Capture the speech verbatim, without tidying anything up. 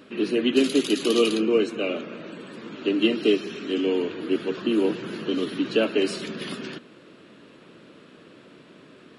Es evidente que todo el mundo está pendiente de lo deportivo, de los fichajes.